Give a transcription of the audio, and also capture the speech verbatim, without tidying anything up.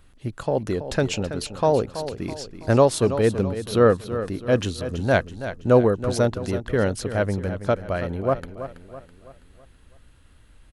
He called the attention of his colleagues to these, and also bade them observe that the edges of the neck nowhere presented the appearance of having been cut by any weapon.